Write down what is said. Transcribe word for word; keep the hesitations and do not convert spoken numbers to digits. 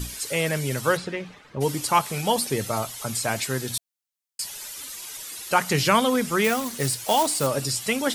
It's A and M University, and we'll be talking mostly about unsaturated. Doctor Jean-Louis Briot is also a distinguished